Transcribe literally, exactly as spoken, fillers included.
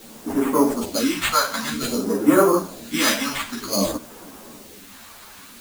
Это что, состоится конец года? Во-первых, и одиннадцатый класс.